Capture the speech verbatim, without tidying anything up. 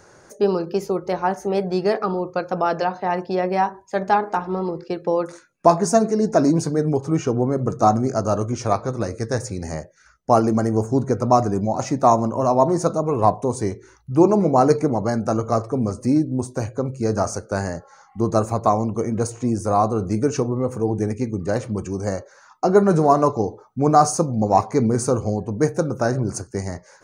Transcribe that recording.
मुल्क की सूरत हाल समेत दीगर अमूर पर तबादला ख्याल किया गया। सरदार ताहा महमूद की रिपोर्ट। पाकिस्तान के लिए तालीम समेत मुख्तलिफ शोबों में बरतानवी अदारों की शराकत लायक तहसीन है। पार्लिमानी वफूद के तबादले मुआशी तावन और अवामी सतह पर राब्तों से दोनों ममालिक के मबैन ताल्लुकात को मज़ीद मुस्तहकम किया जा सकता है। दो तरफा तावन को इंडस्ट्री, ज़राअत और दीगर शोबों में फ़रोग़ देने की गुंजाइश मौजूद है। अगर नौजवानों को मुनासिब मौक़े मैसर हों तो बेहतर नताइज मिल सकते हैं।